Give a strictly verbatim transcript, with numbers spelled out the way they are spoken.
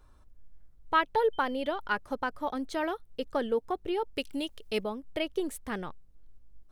ପାଟଲପାନିର ଆଖପାଖ ଅଞ୍ଚଳ ଏକ ଲୋକପ୍ରିୟ ପିକନିକ୍ ଏବଂ ଟ୍ରେକିଂ ସ୍ଥାନ ।